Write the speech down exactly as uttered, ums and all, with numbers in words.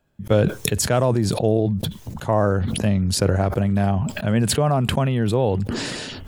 but it's got all these old car things that are happening now. I mean, it's going on twenty years old.